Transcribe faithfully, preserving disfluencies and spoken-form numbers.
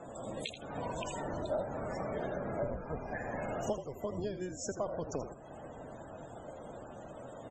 Photo, photo, c'est pas photo.